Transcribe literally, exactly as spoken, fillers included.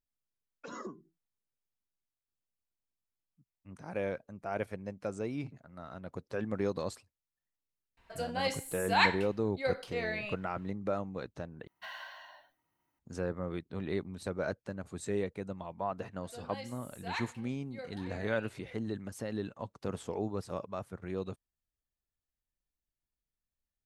انت عارف انت عارف ان انت زيي، انا انا كنت علم رياضه اصلا. That's a يعني انا nice كنت علم sack رياضه، you're وكنت carrying. كنا عاملين بقى م- تن... زي ما بتقول ايه، مسابقات تنافسيه كده مع بعض احنا That's a nice وصحابنا، اللي نشوف sack مين you're اللي carrying. هيعرف يحل المسائل الاكتر صعوبه، سواء بقى في الرياضه.